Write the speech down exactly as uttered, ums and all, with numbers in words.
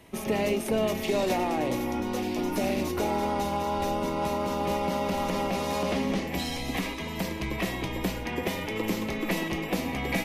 Days of your life, they've